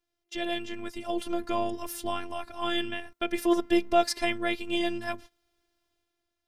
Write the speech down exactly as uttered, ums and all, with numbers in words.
jet engine with the ultimate goal of flying like Iron Man. But before the big bucks came raking in,